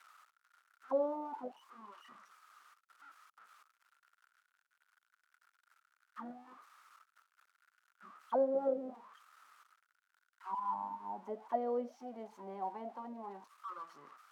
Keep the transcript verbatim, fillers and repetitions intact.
ああ、絶対美味しいですね。お弁当にも良さそうだし。